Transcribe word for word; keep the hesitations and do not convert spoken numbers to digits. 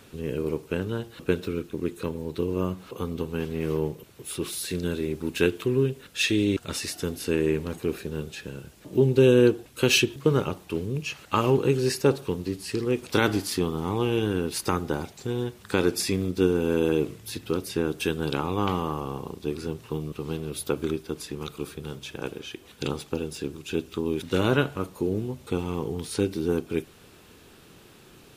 europene pentru Republica Moldova în domeniul susținerii bugetului și asistenței macrofinanciare, unde, ca și până atunci, au existat condițiile tradiționale, standarde, care țin de situația generală, de exemplu, în domeniul stabilității macrofinanciare și transparenței bugetului, dar acum, ca un set de precauții